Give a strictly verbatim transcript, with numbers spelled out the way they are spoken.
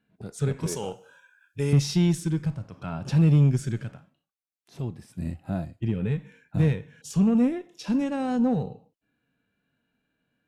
それこそ霊視する方とかチャネリングする方、そうですね、はい、いるよね、はい、でそのねチャネラーの